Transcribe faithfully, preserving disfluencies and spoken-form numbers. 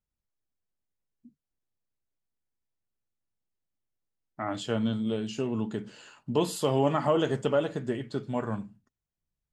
عشان الشغل وكده. بص، هو انا هقول لك، انت بقالك قد ايه بتتمرن؟